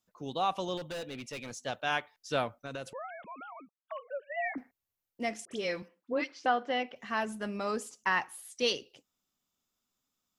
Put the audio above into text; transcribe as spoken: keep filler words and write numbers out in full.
cooled off a little bit, maybe taking a step back. So that's next to you. Which Celtic has the most at stake?